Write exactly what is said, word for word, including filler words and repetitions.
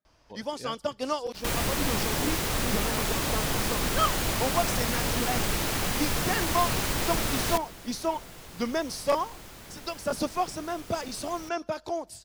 Ils vont s'entendre que non, aujourd'hui, nous allons nous entendre ensemble. Non, on voit que c'est naturel. Ils, tellement, donc ils sont, ils sont de même sang, donc ça ne se force même pas, ils ne se rendent même pas compte.